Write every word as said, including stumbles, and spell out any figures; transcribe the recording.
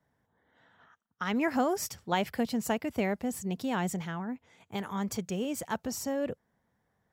I'm your host, life coach and psychotherapist, Nikki Eisenhower, and on today's episode,